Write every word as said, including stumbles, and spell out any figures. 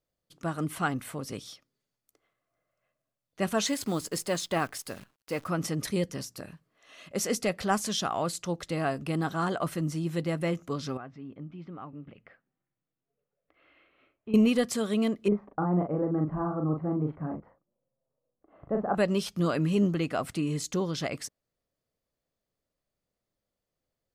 Feind vor sich. Der Faschismus ist der stärkste, der konzentrierteste. Es ist der klassische Ausdruck der Generaloffensive der Weltbourgeoisie in diesem Augenblick. Ihn niederzuringen ist eine elementare Notwendigkeit. Das aber nicht nur im Hinblick auf die historische Existenz